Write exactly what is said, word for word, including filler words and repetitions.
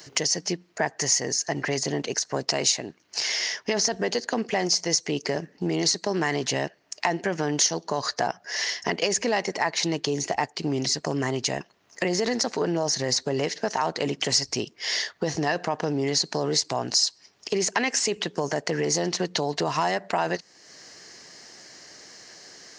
atrocity practices and resident exploitation. We have submitted complaints to the Speaker, Municipal Manager, and Provincial Kochta, and escalated action against the acting Municipal Manager. Residents of Oendalsrus were left without electricity, with no proper municipal response. It is unacceptable that the residents were told to hire private